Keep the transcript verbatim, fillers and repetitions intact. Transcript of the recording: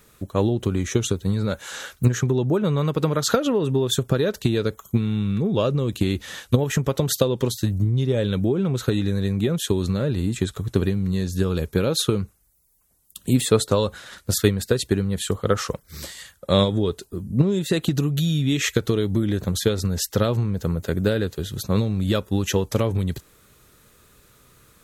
уколол, то ли еще что-то, не знаю. В общем, было больно, но она потом расхаживалась, было все в порядке, я так, ну ладно, окей. Но, в общем, потом стало просто нереально больно, мы сходили на рентген, все узнали, и через какое-то время мне сделали операцию, и все стало на свои места, теперь у меня все хорошо. Вот. Ну и всякие другие вещи, которые были там связаны с травмами там, и так далее, то есть в основном я получал травму не